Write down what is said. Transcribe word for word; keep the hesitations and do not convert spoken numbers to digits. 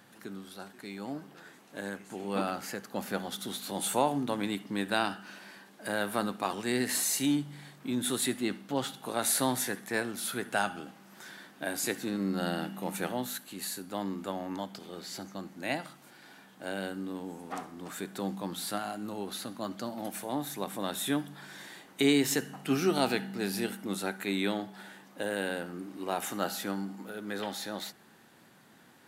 Que nous accueillons euh, pour euh, cette conférence Tous Transforme. Dominique Méda euh, va nous parler si une société post-croissance est-elle souhaitable. Euh, c'est une euh, conférence qui se donne dans notre cinquantenaire. Euh, nous, nous fêtons comme ça nos cinquante ans en France, la Fondation, et c'est toujours avec plaisir que nous accueillons euh, la Fondation Maison Science.